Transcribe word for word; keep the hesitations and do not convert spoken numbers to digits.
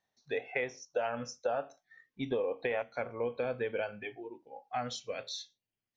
de Hesse-Darmstadt y Dorotea Carlota de Brandeburgo-Ansbach.